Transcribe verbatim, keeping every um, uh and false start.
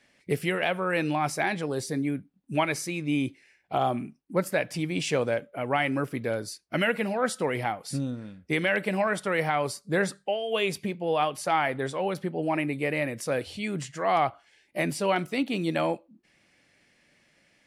If you're ever in Los Angeles and you want to see the, um, what's that T V show that uh, Ryan Murphy does? American Horror Story House. Mm. The American Horror Story House, there's always people outside. There's always people wanting to get in. It's a huge draw. And so I'm thinking, you know,